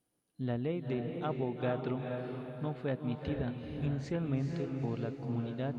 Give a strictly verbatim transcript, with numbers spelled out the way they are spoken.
La ley de Avogadro no fue admitida inicialmente por la comunidad